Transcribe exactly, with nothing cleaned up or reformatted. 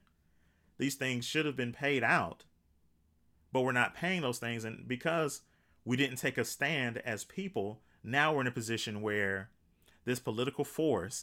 These things should have been paid out, but we're not paying those things. And because we didn't take a stand as people, now we're in a position where this political force